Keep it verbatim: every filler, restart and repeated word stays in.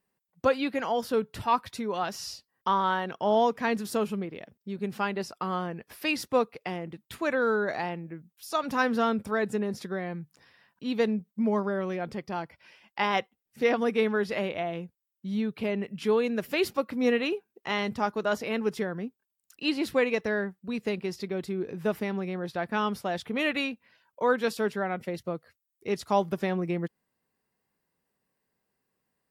But you can also talk to us on all kinds of social media. You can find us on Facebook and Twitter and sometimes on Threads and Instagram, even more rarely on TikTok, at Family Gamers A A. You can join the Facebook community and talk with us and with Jeremy. Easiest way to get there, we think, is to go to thefamilygamers.com slash community or just search around on Facebook. It's called The Family Gamers.